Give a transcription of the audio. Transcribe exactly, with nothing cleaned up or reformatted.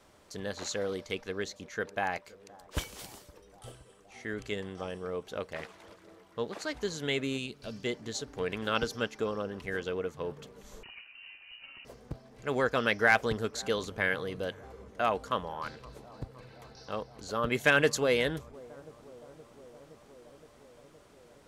to necessarily take the risky trip back. Shuriken, vine ropes, okay. Well, it looks like this is maybe a bit disappointing. Not as much going on in here as I would have hoped. Gonna work on my grappling hook skills, apparently, but... Oh, come on. Oh, zombie found its way in.